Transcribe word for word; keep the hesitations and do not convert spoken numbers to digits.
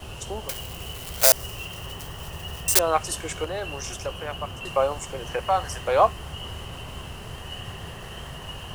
Je trouve. C'est un artiste que je connais, moi juste la première partie par exemple je connaîtrais pas, mais c'est pas grave.